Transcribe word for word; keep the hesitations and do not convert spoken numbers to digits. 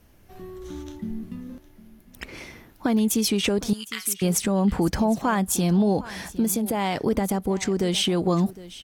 欢迎您继续收听 S B S 中文普通话节目。那么现在为大家播出的是文